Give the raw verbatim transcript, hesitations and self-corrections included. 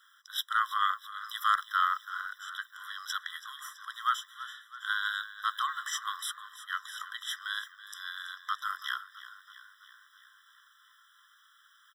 sprawa nie warta, że tak powiem, zabiegów, ponieważ na Dolnym Śląsku, jak zrobiliśmy badania,